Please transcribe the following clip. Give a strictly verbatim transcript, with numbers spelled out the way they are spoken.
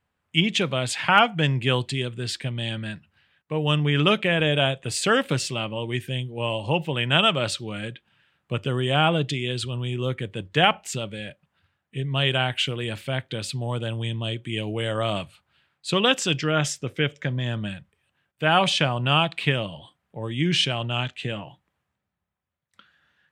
Each of us have been guilty of this commandment. But when we look at it at the surface level, we think, well, hopefully none of us would. But the reality is when we look at the depths of it, it might actually affect us more than we might be aware of. So let's address the fifth commandment. Thou shalt not kill, or you shall not kill.